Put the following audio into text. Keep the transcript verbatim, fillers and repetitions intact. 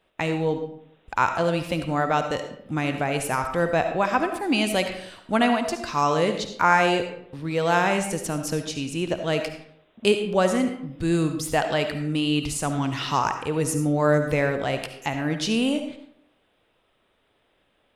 I will, uh, let me think more about the, my advice after. But what happened for me is like, when I went to college, I realized, it sounds so cheesy, that like, it wasn't boobs that like made someone hot. It was more of their like energy.